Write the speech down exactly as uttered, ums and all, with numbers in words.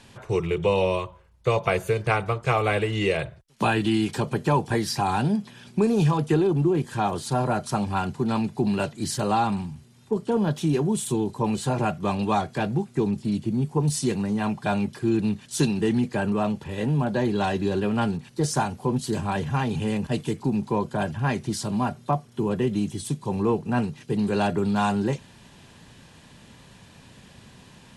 ผลหรือบ่ต่อไปเชิญทานฟังข่าวรายละเอียดไปดีข้าพเจ้าไพศาลมื้อนี้เฮาจะเริ่มด้วยข่าวสหรัฐสังหารผู้นำกลุ่มรัฐอิสลามพวกเจ้าหน้าที่อาวุโสของสหรัฐหวังว่าการบุกโจมตีที่มีความเสี่ยงในยามกลางคืนซึ่งได้มีการวางแผนมาได้หลายเดือนแล้วนั้นจะสร้างความเสียหายร้ายแรงให้แก่กลุ่มก่อการร้ายที่สามารถปรับตัวได้ดีที่สุดของโลกนั้นเป็นเวลาโดนนานและ